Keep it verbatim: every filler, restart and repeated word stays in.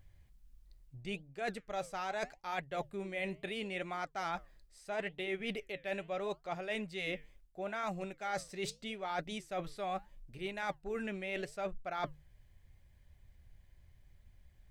दिग्गज प्रसारक आ डॉक्यूमेंट्री निर्माता सर डेविड एटनबरो कहलनि जे कोना हुनका सृष्टिवादीसभसँ घृणापूर्ण मेलसभ प्राप्त भेलनि।